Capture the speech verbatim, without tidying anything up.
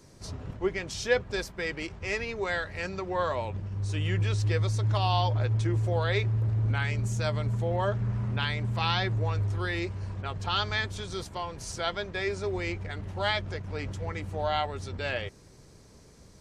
We can ship this baby anywhere in the world. So you just give us a call at two four eight, nine seven four, nine five one three. Now, Tom answers his phone seven days a week and practically twenty-four hours a day.